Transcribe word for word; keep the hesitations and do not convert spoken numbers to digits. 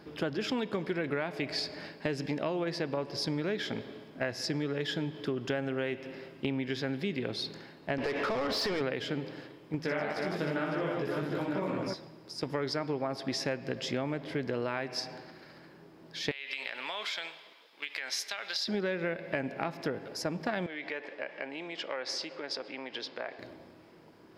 Traditionally, computer graphics has been always about a simulation, a simulation to generate images and videos. And the core simulation interacts with a number of different components. So for example, once we set the geometry, the lights, shading and motion, we can start the simulator, and after some time we get an image or a sequence of images back.